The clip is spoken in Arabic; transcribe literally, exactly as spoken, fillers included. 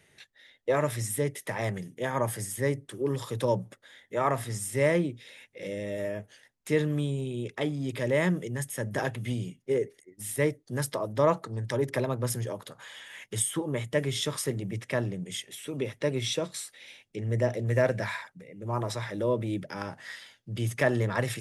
اعرف ازاي تتعامل، اعرف ازاي تقول خطاب، اعرف ازاي اه ترمي اي كلام الناس تصدقك بيه، إيه، ازاي الناس تقدرك من طريقة كلامك بس مش اكتر. السوق محتاج الشخص اللي بيتكلم، مش السوق بيحتاج الشخص المد- المدردح، بمعنى صح، اللي هو بيبقى بيتكلم، عارف